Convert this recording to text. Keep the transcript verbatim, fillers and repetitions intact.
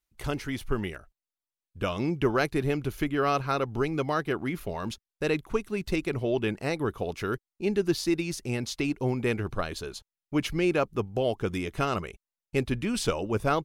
country's premier. Deng directed him to figure out how to bring the market reforms that had quickly taken hold in agriculture into the cities and state-owned enterprises, which made up the bulk of the economy, and to do so without